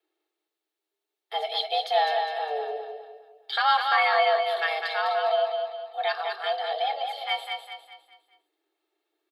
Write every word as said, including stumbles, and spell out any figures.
Also ich bete äh, Trauerfeiern, freie Trauung oder auch andere Lebensfeste.